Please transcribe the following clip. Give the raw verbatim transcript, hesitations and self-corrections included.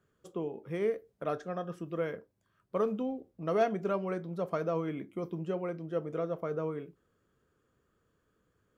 असतो हे राजकारणाचं सूत्र आहे, परंतु नव्या मित्रामुळे तुमचा फायदा होईल किंवा तुमच्यामुळे तुमच्या मित्राचा फायदा होईल